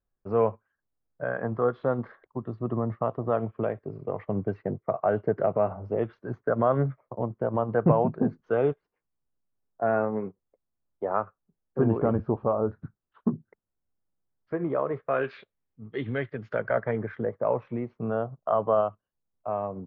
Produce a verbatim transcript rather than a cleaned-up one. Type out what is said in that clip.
Also äh, in Deutschland, gut, das würde mein Vater sagen, vielleicht ist es auch schon ein bisschen veraltet, aber selbst ist der Mann und der Mann, der baut, ist selbst. Ähm, ja, Finde du, ich gar ich nicht so veraltet. finde ich auch nicht falsch. Ich möchte jetzt da gar kein Geschlecht ausschließen, ne? Aber ähm,